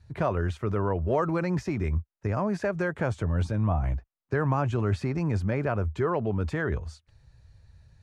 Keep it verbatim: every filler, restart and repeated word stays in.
colors for their award-winning seating, they always have their customers in mind. Their modular seating is made out of durable materials